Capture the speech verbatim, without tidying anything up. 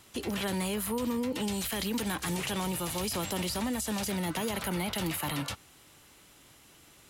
Oranay avao no ny farimbona anontranao ny vaovao izao ataondreo izao manasanao izay minanday araka aminay hatramin'ny farany.